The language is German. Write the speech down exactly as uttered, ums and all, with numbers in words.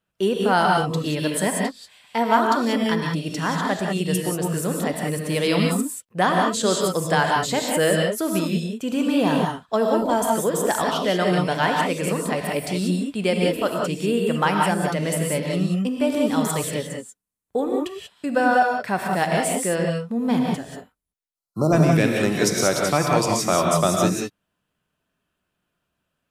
E P A und E-Rezept, Erwartungen an die Digitalstrategie des Bundesgesundheitsministeriums, Datenschutz und Datenschätze sowie die DEMEA, Europas größte Ausstellung im Bereich der Gesundheits-I T, die der B V I T G gemeinsam mit der Messe Berlin in Berlin ausrichtet. Und über kafkaeske Momente. Melanie Wendling ist seit zweitausendzweiundzwanzig